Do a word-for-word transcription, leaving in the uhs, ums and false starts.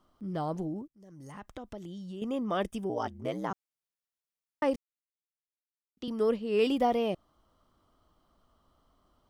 ನಾವು ನಮ್ ಲ್ಯಾಪ್ಟಾಪಲ್ಲಿ ಏನೇನ್ ಮಾಡ್ತೀವೋ ಅದ್ನೆಲ್ಲ ಟೀಮ್ನೋರ್ ಹೇಳಿದಾರೆ.